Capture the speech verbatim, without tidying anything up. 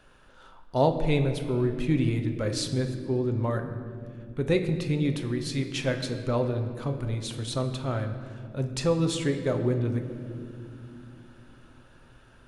All payments were repudiated by Smith, Gould and Martin, but they continued to receive checks at Belden and Companies for some time until the street got wind of the